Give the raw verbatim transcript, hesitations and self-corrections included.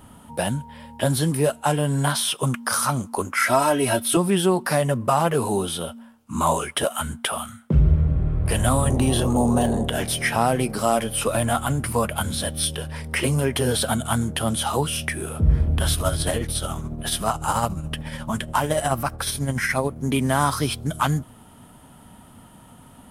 Ben, dann sind wir alle nass und krank und Charlie hat sowieso keine Badehose, maulte Anton. Genau in diesem Moment, als Charlie gerade zu einer Antwort ansetzte, klingelte es an Antons Haustür. Das war seltsam, es war Abend und alle Erwachsenen schauten die Nachrichten an.